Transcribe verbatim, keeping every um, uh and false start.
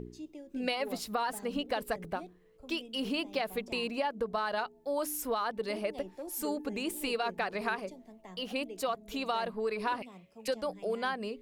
ਮੈਂ ਵਿਸ਼ਵਾਸ ਨਹੀਂ ਕਰ ਸਕਦਾ ਕਿ ਇਹ ਕੈਫੇਟੇਰੀਆ ਦੁਬਾਰਾ ਉਸ ਸੁਆਦ ਰਹਿਤ ਸੂਪ ਦੀ ਸੇਵਾ ਕਰ ਰਿਹਾ ਹੈ। ਇਹ ਚੌਥੀ ਵਾਰ ਹੋ ਰਿਹਾ ਹੈ ਜਦੋਂ ਉਨ੍ਹਾਂ ਨੇ